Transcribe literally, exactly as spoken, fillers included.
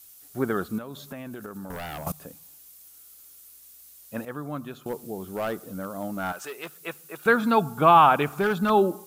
where there is no standard of morality, and everyone just what was right in their own eyes. If, if, if there's no God, if there's no